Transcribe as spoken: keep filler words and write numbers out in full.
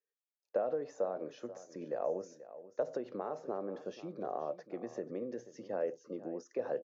Dadurch sagen Schutzziele aus, dass durch Maßnahmen verschiedener Art gewisse Mindestsicherheitsniveaus gehalten